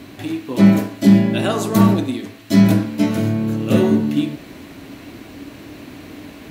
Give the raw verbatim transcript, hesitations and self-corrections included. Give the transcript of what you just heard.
People, the hell's wrong with you?